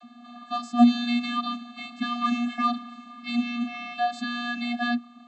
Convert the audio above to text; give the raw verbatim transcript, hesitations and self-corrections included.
فاصبر لربك وانحر إن شانئك